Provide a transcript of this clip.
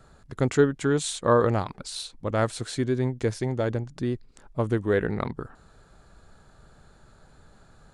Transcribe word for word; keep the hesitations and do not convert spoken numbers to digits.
The contributors are anonymous, but I have succeeded in guessing the identity of the greater number.